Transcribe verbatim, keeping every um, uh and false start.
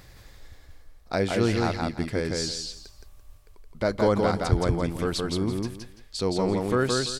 I was really, I was really happy, happy because, because back going, going back, back to when, when we first moved, moved so when, when we first